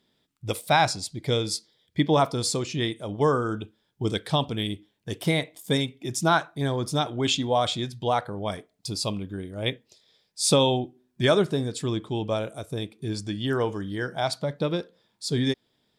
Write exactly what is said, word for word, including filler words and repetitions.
the fastest, because people have to associate a word with a company. They can't think, it's not, you know, it's not wishy-washy, it's black or white to some degree, right? So the other thing that's really cool about it, I think, is the year over year aspect of it. So you